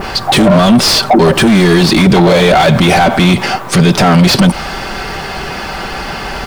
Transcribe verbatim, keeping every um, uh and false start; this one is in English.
two months or two years, either way, I'd be happy for the time we spent.